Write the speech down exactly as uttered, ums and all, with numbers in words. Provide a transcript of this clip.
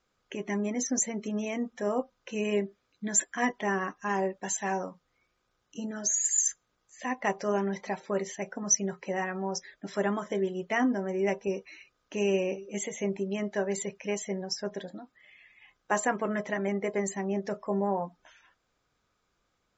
que también es un sentimiento que nos ata al pasado y nos saca toda nuestra fuerza. Es como si nos quedáramos, nos fuéramos debilitando a medida que, que ese sentimiento a veces crece en nosotros, ¿no? Pasan por nuestra mente pensamientos como